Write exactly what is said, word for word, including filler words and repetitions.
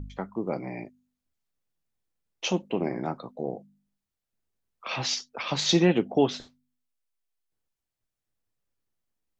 四角がね、ちょっとね、なんかこう、走、走れるコース